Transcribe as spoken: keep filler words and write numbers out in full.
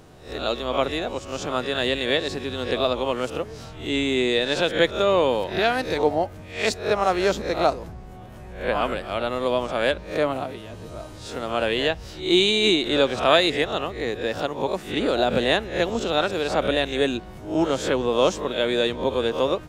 en la última partida, pues no se mantiene ahí el nivel. Ese tío tiene un teclado como el nuestro. Y en ese aspecto... Obviamente, como este maravilloso teclado. Pero, hombre, ahora no lo vamos a ver. Qué maravilla, teclado. Es una maravilla. Y, y lo que estaba diciendo, ¿no? Que te dejan un poco frío. La pelea, tengo muchas ganas de ver esa pelea a nivel uno pseudo dos, porque ha habido ahí un poco de todo.